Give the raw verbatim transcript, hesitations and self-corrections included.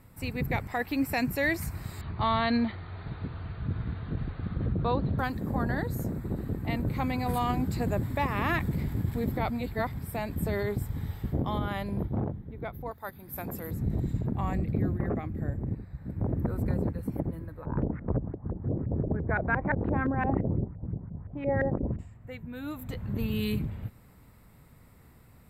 See, we've got parking sensors on both front corners, and coming along to the back, we've got sensors on, you've got four parking sensors on your rear bumper. Those guys are just hidden in the black. We've got backup camera here. They've moved the